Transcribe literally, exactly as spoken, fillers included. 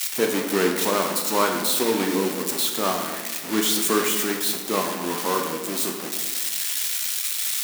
Heavy gray clouds glided slowly over the sky, in which the first streaks of dawn were hardly visible.